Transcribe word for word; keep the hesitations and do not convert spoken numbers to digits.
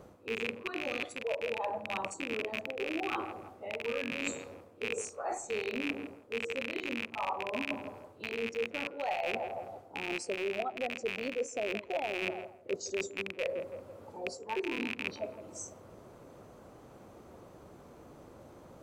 is equivalent to what we have in Y two, and that's what we want. Okay, we're just expressing this division problem in a different way. Um, so we want them to be the same thing, it's just rewritten. Okay, so that's how you can check these.